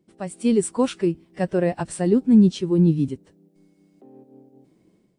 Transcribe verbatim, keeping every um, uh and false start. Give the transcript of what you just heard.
В постели с кошкой, которая абсолютно ничего не видит.